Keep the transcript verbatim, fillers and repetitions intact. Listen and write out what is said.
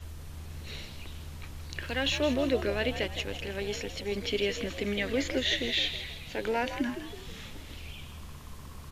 Хорошо, буду говорить отчетливо, если тебе интересно. Ты меня выслушаешь. Согласна?